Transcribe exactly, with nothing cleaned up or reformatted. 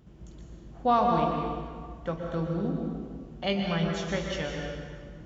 Huawei, Doctor Wu, and MindStretcher.